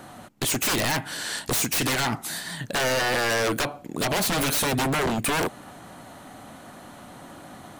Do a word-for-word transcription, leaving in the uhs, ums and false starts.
e succede, eh, e succederà. Eh, la, la prossima versione di Ubuntu